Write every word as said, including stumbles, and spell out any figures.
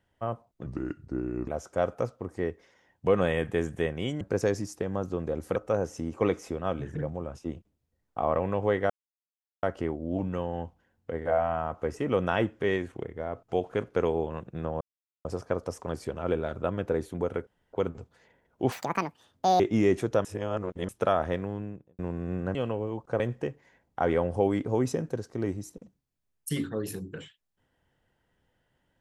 de, de las cartas porque, bueno, eh, desde niño empecé a ver sistemas donde hay cartas así coleccionables, digámoslo así. Ahora uno juega a que uno juega, pues sí, los naipes, juega póker, pero no esas cartas coleccionables. La verdad me traíste un buen recuerdo. Uf, Qué bacano. Eh, y de hecho también Esteban, una vez trabajé en un, en un año no juego carente, había un hobby, hobby center, ¿es que le dijiste? sí, Hobby Center.